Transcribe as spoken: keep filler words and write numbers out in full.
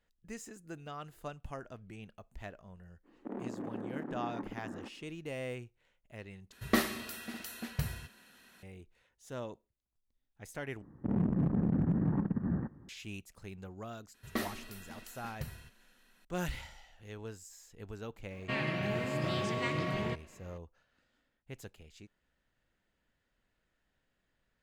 This is the non-fun part of being a pet owner, is when your dog has a shitty day and in so I started sheets, clean the rugs, wash things outside, but it was it was okay. It was okay, so it's okay. She